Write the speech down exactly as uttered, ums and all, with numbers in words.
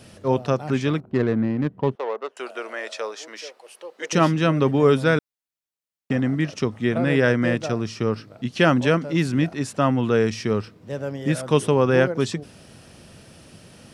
o tatlıcılık geleneğini Kosova'da sürdürmeye çalışmış. Üç amcam da bu özel ülkenin birçok yerine yaymaya çalışıyor. İki amcam İzmit, İstanbul'da yaşıyor. Biz Kosova'da yaklaşık